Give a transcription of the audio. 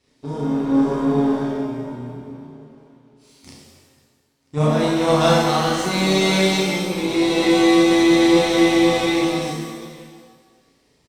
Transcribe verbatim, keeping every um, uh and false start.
يا أيها العزيز